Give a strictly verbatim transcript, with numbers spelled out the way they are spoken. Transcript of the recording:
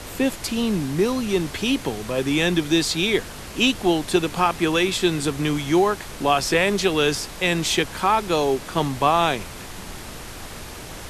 fifteen million people by the end of this year, equal to the populations of New York, Los Angeles, and Chicago combined.